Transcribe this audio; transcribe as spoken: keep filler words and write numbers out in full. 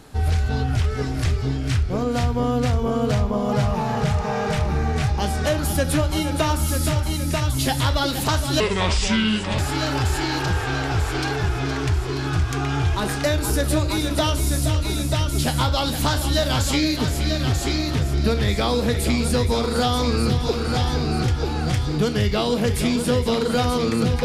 مولا مولا مولا مولا از ارث تو این بس که اول فصل رشید از ارث تو این بس که اول فصل رشید دو نگاه تیز و بران دو نگاه تیز و بران